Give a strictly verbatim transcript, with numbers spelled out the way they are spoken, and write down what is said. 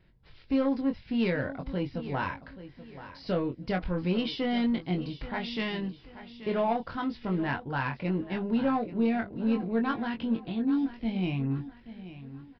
filled with fear, a place of lack. So deprivation and depression, it all comes from that lack. And, and we don't, we're, we, we're not lacking anything.